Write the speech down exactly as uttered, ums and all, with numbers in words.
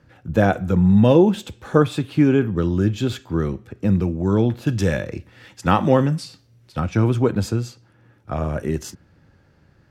that the most persecuted religious group in the world today, it's not Mormons, it's not Jehovah's Witnesses, uh, it's